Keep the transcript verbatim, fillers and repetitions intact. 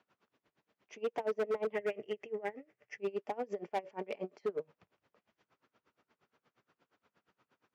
three thousand nine hundred eighty-one, three thousand five hundred two.